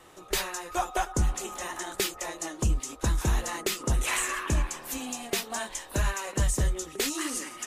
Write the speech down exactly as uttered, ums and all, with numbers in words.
Papakitaan kita ng hindi pangkaraniwan. Sakit, firma, para sa nulin.